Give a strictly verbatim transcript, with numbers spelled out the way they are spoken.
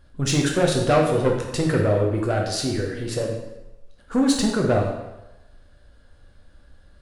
When she expressed a doubtful hope that Tinker Bell would be glad to see her, he said, "Who is Tinker Bell?"